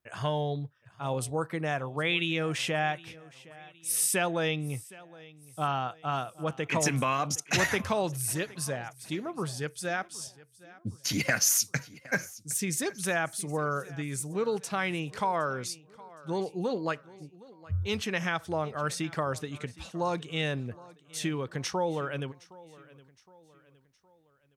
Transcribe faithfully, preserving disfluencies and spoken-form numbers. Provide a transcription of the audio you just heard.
at home. I was working at a Radio Shack selling uh, uh, what they call and bobs. What they called Zip Zaps. Do you remember Zip Zaps? Yes. Yes. See, Zip Zaps were these little tiny cars, little, little like inch and a half long R C cars that you could plug in to a controller, and they would